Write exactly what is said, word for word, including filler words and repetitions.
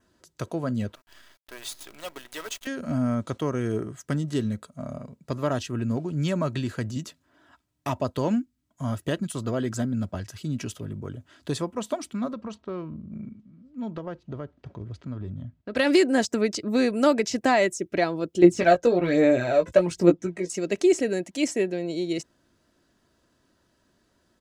такого нет. То есть у меня были девочки, которые в понедельник подворачивали ногу, не могли ходить, а потом в пятницу сдавали экзамен на пальцах и не чувствовали боли. То есть вопрос в том, что надо просто ну, давать, давать такое восстановление. Ну, прям видно, что вы, вы много читаете прям вот литературы, потому что вот, говорите, вот такие исследования, такие исследования и есть.